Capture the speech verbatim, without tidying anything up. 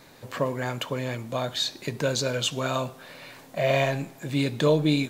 program, twenty-nine bucks. It does that as well. And the Adobe